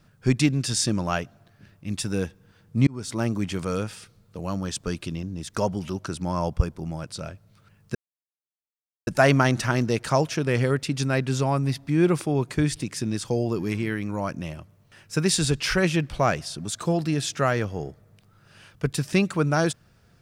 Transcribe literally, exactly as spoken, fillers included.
who didn't assimilate into the newest language of earth, the one we're speaking in, this gobbledygook, as my old people might say, that they maintained their culture, their heritage, and they designed this beautiful acoustics in this hall that we're hearing right now. So this is a treasured place. It was called the Australia Hall. But to think when those